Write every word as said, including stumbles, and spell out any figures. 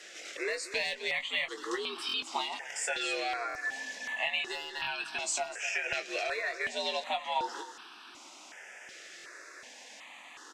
In this bed, we actually have a green tea plant, so uh, any day now it's going to start shooting up. Oh yeah, here's a little couple